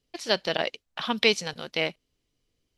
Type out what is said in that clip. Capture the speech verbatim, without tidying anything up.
やつだったら半ページなので、